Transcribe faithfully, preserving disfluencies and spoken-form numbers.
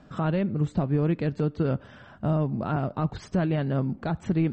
ხარე რუსთავი ორი კერძოდ აქვს ძალიან მკაცრი